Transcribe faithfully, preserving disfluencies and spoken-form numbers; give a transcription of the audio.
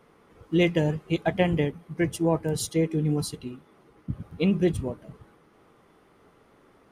Later he attended Bridgewater State University in Bridgewater.